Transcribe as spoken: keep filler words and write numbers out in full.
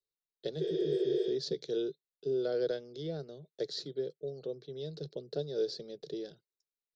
En este caso, se dice que el lagrangiano exhibe un rompimiento espontáneo de simetría.